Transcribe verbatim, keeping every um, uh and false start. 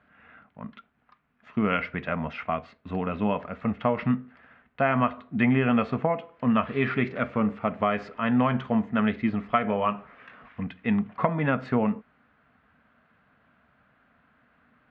Und früher oder später muss Schwarz so oder so auf F fünf tauschen. Daher macht Dinglieren das sofort und nach E schlicht F fünf hat Weiß einen neuen Trumpf, nämlich diesen Freibauern. Und in Kombination